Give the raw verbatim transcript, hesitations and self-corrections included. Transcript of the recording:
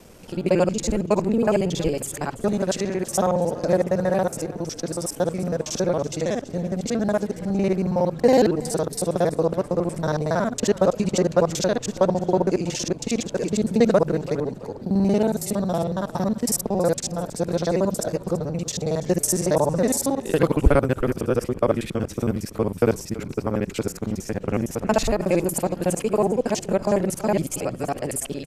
Czyli biologiczny bogniła jędrzejecka. To inaczej całą regenerację puszczy zostawimy w przyrodzie. Nie będziemy nawet mieli modelu wzorcowego do porównania, czy to idzie dobrze, czy to mogłoby iść szybciej, czy to idzie w niedobrym kierunku. Nieracjonalna, antyspołeczna, zagrażająca ekonomicznie decyzja umysłu. Jako kulturalny projekt zaspojowaliśmy stanowisko w wersji już wydawanej przez Komisję Rolnictwa. Naszego województwa podlaskiego Łukasz Prokory z Koalicji Obywatelskiej.